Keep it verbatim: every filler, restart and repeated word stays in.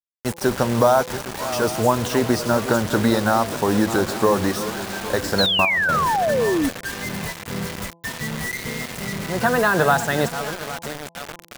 need to come back. Just one trip is not going to be enough for you to explore this excellent mountain. We're coming down to Las Vegas.